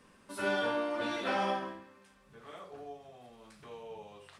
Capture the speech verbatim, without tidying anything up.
Sola. De nuevo, un, dos.